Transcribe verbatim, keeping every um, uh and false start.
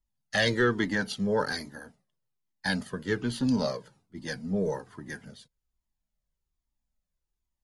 Anger begets more anger, and forgiveness and love beget more forgiveness.